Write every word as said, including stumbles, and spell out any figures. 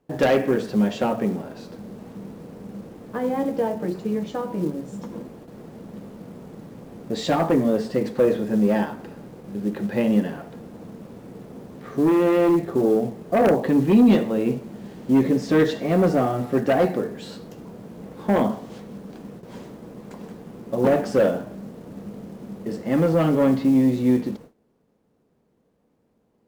Diapers to my shopping list. I added diapers to your shopping list. The shopping list takes place within the app, the companion app. Pretty cool. Oh, conveniently, you can search Amazon for diapers. Huh. Alexa, is Amazon going to use you to